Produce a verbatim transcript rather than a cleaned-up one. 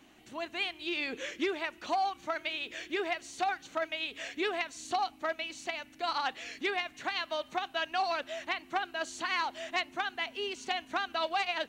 within you. You have called for me. You have searched for me. You have sought for me, saith God. You have traveled from the north and from the south and from the east and from the west.